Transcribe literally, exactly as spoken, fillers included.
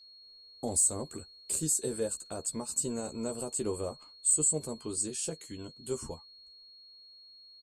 En simple, Chris Evert et Martina Navrátilová se sont imposées chacune deux fois.